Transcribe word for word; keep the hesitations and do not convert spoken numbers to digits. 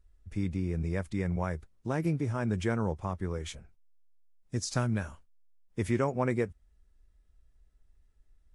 P D and the F D N wipe, lagging behind the general population. It's time now. If you don't want to get